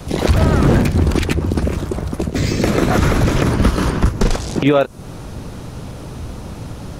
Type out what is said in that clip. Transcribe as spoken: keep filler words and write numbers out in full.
You are